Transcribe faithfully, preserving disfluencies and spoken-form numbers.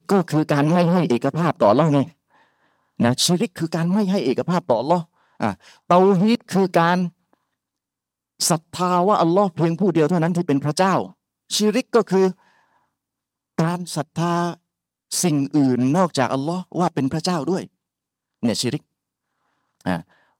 ก็คือการไม่ให้เอกภาพต่ออัลเลาะห์ไงนะชิริกคือการไม่ให้เอกภาพต่ออัลเลาะห์อ่ะเตาฮีดคือการศรัทธาว่าอัลเลาะห์เพียงผู้เดียวเท่านั้นที่เป็นพระเจ้าชิริกก็คือการศรัทธาสิ่งอื่นนอกจากอัลเลาะห์ว่าเป็นพระเจ้าด้วยเนี่ยชิริกอ่ะ